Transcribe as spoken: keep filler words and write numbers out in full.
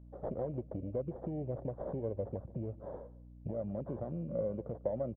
Guten Abend, wer bist du? Was machst du oder was macht ihr? Ja, moin zusammen, äh, Lukas Baumann